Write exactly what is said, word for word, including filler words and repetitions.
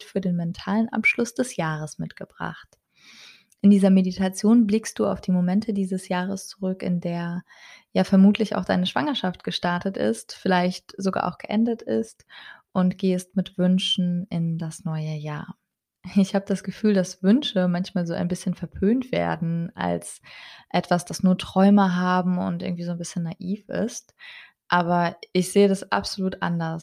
für den mentalen Abschluss des Jahres mitgebracht. In dieser Meditation blickst du auf die Momente dieses Jahres zurück, in der ja vermutlich auch deine Schwangerschaft gestartet ist, vielleicht sogar auch geendet ist, und gehst mit Wünschen in das neue Jahr. Ich habe das Gefühl, dass Wünsche manchmal so ein bisschen verpönt werden als etwas, das nur Träume haben und irgendwie so ein bisschen naiv ist. Aber ich sehe das absolut anders.